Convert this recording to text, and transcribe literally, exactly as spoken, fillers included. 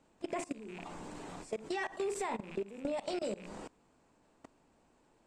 Dikasihi setiap insan di dunia ini.